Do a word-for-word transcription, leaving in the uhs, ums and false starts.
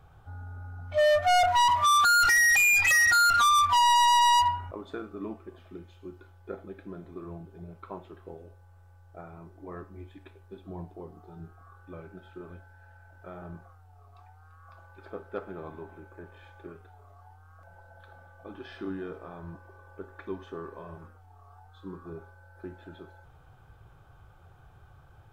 I would say that the low-pitched flutes would definitely come into their own in a concert hall, um, where music is more important than loudness, really. Um, it's got definitely got a lovely pitch to it. I'll just show you um, a bit closer on some of the features of